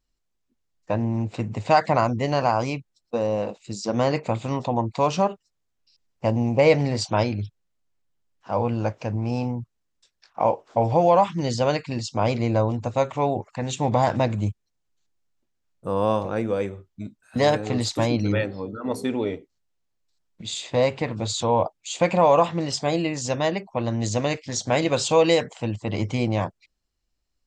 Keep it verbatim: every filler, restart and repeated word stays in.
كان في الدفاع كان عندنا لعيب آه، في الزمالك في ألفين وتمنتاشر، كان جاي من الإسماعيلي. هقول لك كان مين. أو, أو هو راح من الزمالك للإسماعيلي، لو أنت فاكره كان اسمه بهاء مجدي. اه ايوه ايوه. لعب في انا ما شفتوش من الإسماعيلي. زمان، هو ده مصيره ايه؟ مش فاكر، بس هو مش فاكر هو راح من الإسماعيلي للزمالك ولا من الزمالك للإسماعيلي، بس هو لعب في الفرقتين يعني.